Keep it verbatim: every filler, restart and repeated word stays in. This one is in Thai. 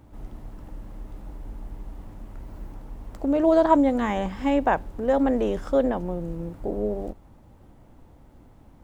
กูไม่รู้จะทำยังไงให้แบบเรื่องมันดีขึ้นอ่ะมึงกู